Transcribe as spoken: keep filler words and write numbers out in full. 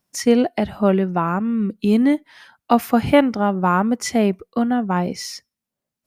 til at holde varmen inde og forhindre varmetab undervejs